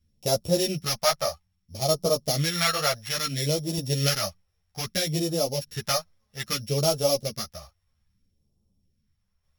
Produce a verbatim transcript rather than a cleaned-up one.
Catherine ପ୍ରପାତ ଭାରତର ତାମିଲନାଡୁ ରାଜ୍ୟର ନୀଳଗିରି ଜିଲ୍ଲାର କୋଟାଗିରିରେ ଅବସ୍ଥିତ ଏକ ଯୋଡ଼ା ଜଳପ୍ରପାତ।